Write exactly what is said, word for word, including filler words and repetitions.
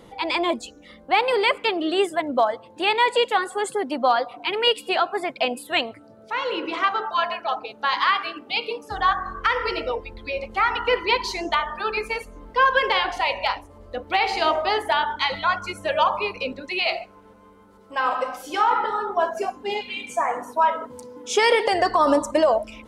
and energy. When you lift and release one ball, the energy transfers to the ball and makes the opposite end swing. Finally, we have a bottle rocket. By adding baking soda and vinegar, we create a chemical reaction that produces carbon dioxide gas. The pressure builds up and launches the rocket into the air. Now it's your turn. What's your favorite science wonder? Share it in the comments below.